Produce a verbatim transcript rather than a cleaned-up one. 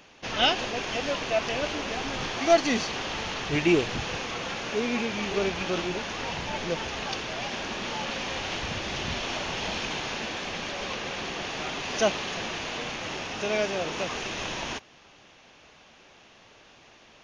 হ্যাঁ কি করছিস? ভিডিও। এই ভিডিও কি করে কি করবি রে? চল চলে গেছে চল।